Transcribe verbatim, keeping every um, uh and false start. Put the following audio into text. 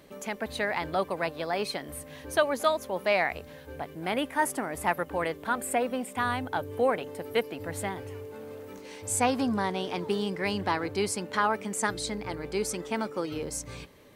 temperature, and local regulations, so results will vary. But many customers have reported pump savings time of forty to fifty percent. Saving money and being green by reducing power consumption and reducing chemical use